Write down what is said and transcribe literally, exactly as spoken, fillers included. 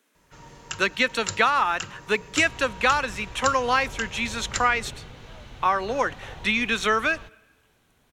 The gift of God, the gift of God is eternal life through Jesus Christ our Lord. Do you deserve it?